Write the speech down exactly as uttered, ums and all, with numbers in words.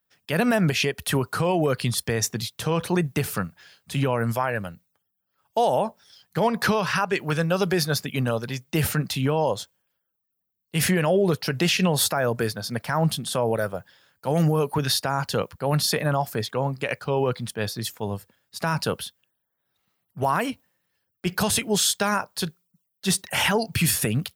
Get a membership to a co-working space that is totally different to your environment. Or go and cohabit with another business that you know that is different to yours. If you're an older traditional style business, an accountants or whatever, go and work with a startup. Go and sit in an office. Go and get a co-working space that is full of startups. Why? Because it will start to just help you think